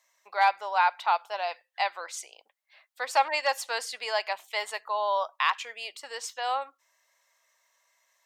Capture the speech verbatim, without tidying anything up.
grab the laptop that I've ever seen. For somebody that's supposed to be like a physical attribute to this film,